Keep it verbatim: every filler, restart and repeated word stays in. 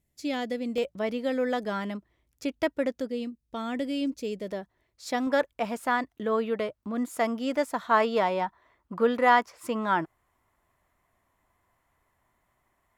യാദവിന്റെ വരികളുള്ള ഗാനം ചിട്ടപ്പെടുത്തുകയും പാടുകയും ചെയ്തത് ശങ്കർ എഹ്സാൻ ലോയ്യുടെ മുൻ സംഗീതസഹായിയായ ഗുൽരാജ് സിങ്ങാണ്.